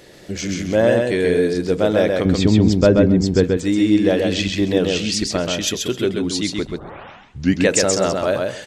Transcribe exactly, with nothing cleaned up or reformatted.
jugement que devant la commission municipale des municipalités, la régie d'énergie s'est penchée sur tout le dossier, quoi, deux mille quatre cents ampères.